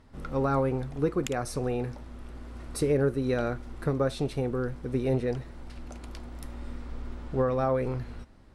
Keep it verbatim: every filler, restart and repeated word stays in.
allowing liquid gasoline to enter the uh, combustion chamber of the engine. We're allowing